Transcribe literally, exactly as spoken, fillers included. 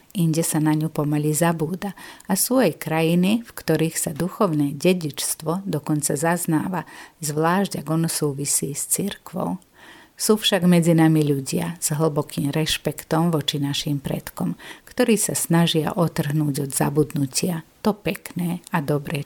Inde sa na ňu pomaly zabúda a sú aj krajiny, v ktorých sa duchovné dedičstvo dokonca zaznáva, zvlášť ak ono súvisí s cirkvou. Sú však medzi nami ľudia s hlbokým rešpektom voči našim predkom, ktorí sa snažia otrhnúť od zabudnutia to pekné a dobré,